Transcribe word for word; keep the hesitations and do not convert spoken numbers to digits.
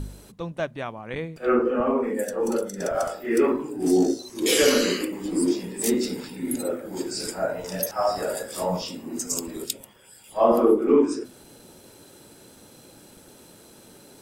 သုံးသပ်ပြပါတယ်အဲ့တော့ကျွန်တော်တို့အနေနဲ့သုံးသပ်ပြတာရေလို့ကိုသူအတက်မလို့ဒီလိုရှင်ဒီနေ့ချင်းကြီးပြီးတော့သူစကားအနေနဲ့ထားပြတဲ့အကြောင်းရှိဘူးကျွန်တော်တို့ပြောအော်ဆိုသူတို့